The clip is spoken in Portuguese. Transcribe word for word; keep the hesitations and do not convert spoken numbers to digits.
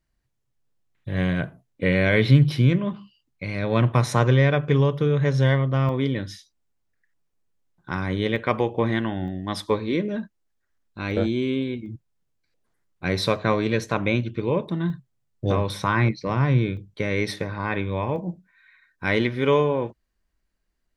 É, é argentino. É, o ano passado ele era piloto reserva da Williams. Aí ele acabou correndo umas corridas. É. Aí, aí só que a Williams tá bem de piloto, né? Tá o É. Sainz lá, e, que é ex-Ferrari e o Albon. Aí ele virou.